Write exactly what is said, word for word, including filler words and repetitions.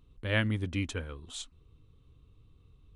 Spare me the details.